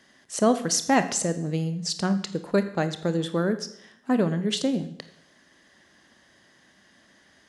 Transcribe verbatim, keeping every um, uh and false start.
"Self-respect," said Levine, stung to the quick by his brother's words. "I don't understand."